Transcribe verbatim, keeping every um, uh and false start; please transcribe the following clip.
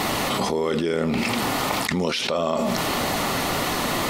hogy most a